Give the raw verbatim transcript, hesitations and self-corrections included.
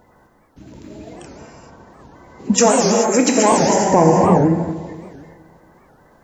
Джой, выйди, пожалуйста, из паузы.